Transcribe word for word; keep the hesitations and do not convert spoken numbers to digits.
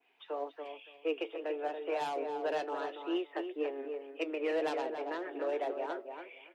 Eh, que Santa Viva sea un grano asís aquí en, en medio de la Badena, lo era ya.